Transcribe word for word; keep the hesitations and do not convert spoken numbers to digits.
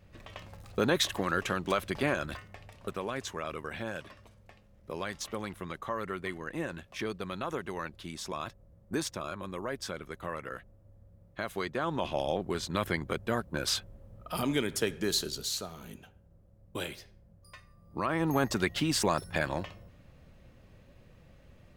The next corner turned left again, but the lights were out overhead. The light spilling from the corridor they were in showed them another door and key slot, this time on the right side of the corridor. Halfway down the hall was nothing but darkness. I'm gonna take this as a sign. Wait. Ryan went to the key slot panel